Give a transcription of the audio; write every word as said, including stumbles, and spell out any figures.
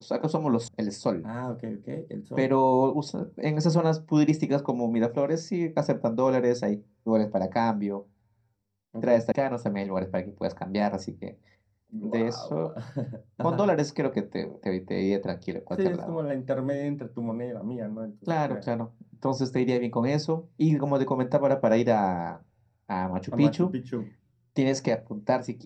acá somos los, el sol. Ah, ok, ok, el sol. Pero usa- en esas zonas turísticas como Miraflores sí aceptan dólares, hay lugares para cambio. Ok, Traes tacanos, también hay lugares para que puedas cambiar, así que de wow. eso, con Ajá. dólares creo que te, te, te iría tranquilo en Sí, cualquier es como lado. la intermedia entre tu moneda y la mía, ¿no? Entonces, Claro, ya. claro. Entonces te iría bien con eso. Y como te comentaba, ahora para ir a, a Machu A Machu Picchu, Picchu. tienes que apuntar si